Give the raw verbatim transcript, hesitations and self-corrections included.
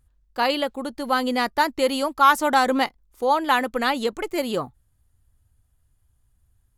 கைல குடுத்து வாங்கினாத்தான் தெரியும் காசோட அரும, போன்ல அனுப்புனா எப்படி தெரியும்?